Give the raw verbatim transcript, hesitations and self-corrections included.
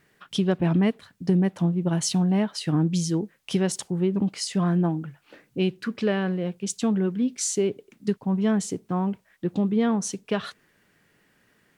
qui va permettre de mettre en vibration l'air sur un biseau qui va se trouver donc sur un angle. Et toute la, la question de l'oblique, c'est de combien est cet angle, de combien on s'écarte